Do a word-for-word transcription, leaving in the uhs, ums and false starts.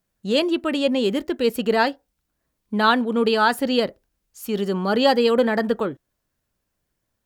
ஏன் இப்படி என்னை எதிர்த்துப் பேசுகிறாய்? நான் உன்னுடைய ஆசிரியர். சிறிது மரியாதையோடு நடந்துகொள்.